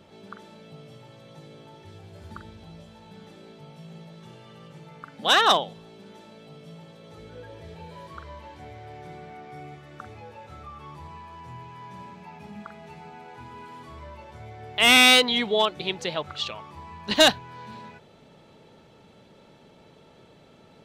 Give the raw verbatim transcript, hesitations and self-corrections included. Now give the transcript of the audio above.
Wow! And you want him to help you, Sean.